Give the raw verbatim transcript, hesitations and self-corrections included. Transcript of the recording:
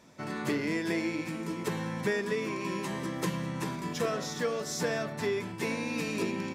Believe, believe, trust yourself, dig deep.